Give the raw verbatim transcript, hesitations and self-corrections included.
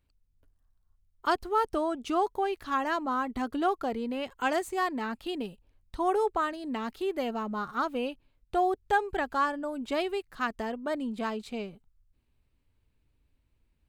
અથવા તો જો કોઈ ખાડામાં ઢગલો કરીને અળસિયા નાખીને થોડું પાણી નાખી દેવામાં આવે તો ઉત્તમ પ્રકારનું જૈવિક ખાતર બની જાય છે.